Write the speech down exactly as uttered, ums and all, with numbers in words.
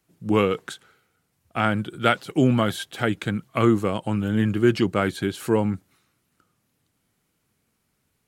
works, and that's almost taken over on an individual basis from